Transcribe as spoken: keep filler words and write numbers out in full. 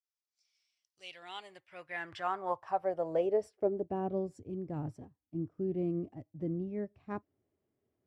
Later on in the program, John will cover the latest from the battles in Gaza, including the near cap